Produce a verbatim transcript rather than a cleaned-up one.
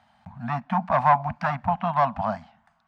Les taupes avant bouteille, portons dans le pré.